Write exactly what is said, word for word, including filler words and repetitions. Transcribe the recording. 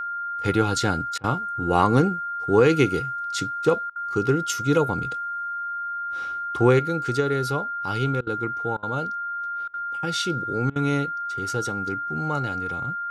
배려하지 않자 왕은 도액에게 직접 그들을 죽이라고 합니다. 도액은 그 자리에서 아히멜렉을 포함한 팔십오 명의 제사장들 뿐만 아니라